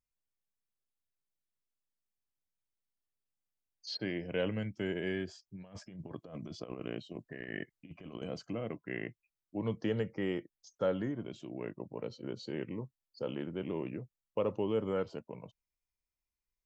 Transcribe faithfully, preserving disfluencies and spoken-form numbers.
Sí, realmente es más que importante saber eso que, y que lo dejas claro, que uno tiene que salir de su hueco, por así decirlo, salir del hoyo, para poder darse a conocer.